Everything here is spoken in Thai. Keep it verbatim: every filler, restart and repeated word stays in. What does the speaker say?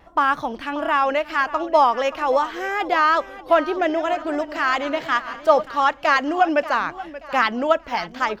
ปลาของทางเรานะคะต้องบอกเลยค่ะว่าห้าดาวคนที่มานวดให้คุณลูกค้านี่นะคะจบคอร์สการนวดมาจากการนวดแผนไทย